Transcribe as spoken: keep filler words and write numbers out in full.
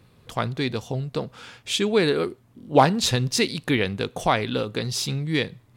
团队的轰动，是为了完成这一个人的快乐跟心愿